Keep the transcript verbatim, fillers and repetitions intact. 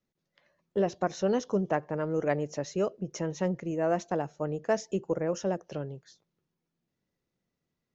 Les persones contacten amb l'organització mitjançant cridades telefòniques i correus electrònics.